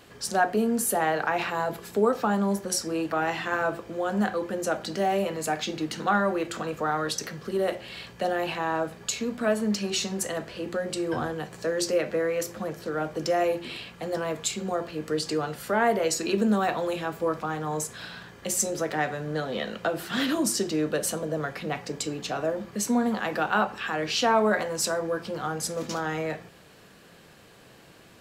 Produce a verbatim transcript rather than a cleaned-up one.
So that being said, I have four finals this week. I have one that opens up today and is actually due tomorrow. We have twenty-four hours to complete it. Then I have two presentations and a paper due on Thursday at various points throughout the day. And then I have two more papers due on Friday. So even though I only have four finals, it seems like I have a million of finals to do, but some of them are connected to each other. This morning I got up, had a shower, and then started working on some of my